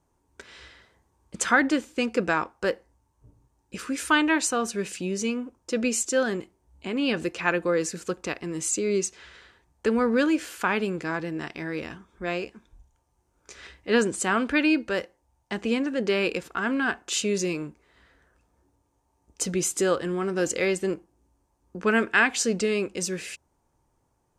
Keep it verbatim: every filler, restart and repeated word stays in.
It's hard to think about, but if we find ourselves refusing to be still in any of the categories we've looked at in this series, then we're really fighting God in that area, right? It doesn't sound pretty, but at the end of the day, if I'm not choosing to be still in one of those areas, then what I'm actually doing is ref-